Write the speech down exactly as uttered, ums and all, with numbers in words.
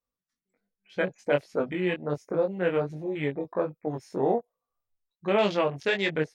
Przedstaw sobie jednostronny rozwój jego korpusu, grożące niebezpieczeństwo